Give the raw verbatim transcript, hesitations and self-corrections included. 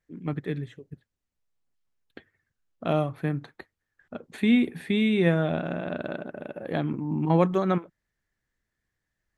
ما بتقلش وكده. اه فهمتك. في في آه يعني ما هو برضه انا